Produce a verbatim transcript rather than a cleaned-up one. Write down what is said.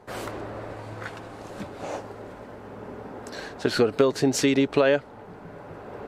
So it's got a built-in C D player.